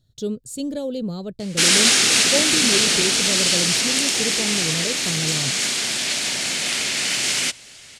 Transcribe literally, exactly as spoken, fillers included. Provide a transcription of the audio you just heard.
மற்றும் சிங்ரௌலி மாவட்டங்களிலும் கோண்டி மொழி பேசுபவர்களின் சிறிய சிறுபான்மையினரை காணலாம்.